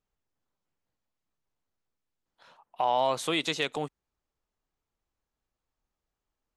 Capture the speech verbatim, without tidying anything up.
哦，所以这些工